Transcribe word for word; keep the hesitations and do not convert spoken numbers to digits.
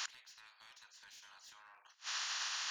Konflikte heute zwischen Nationen und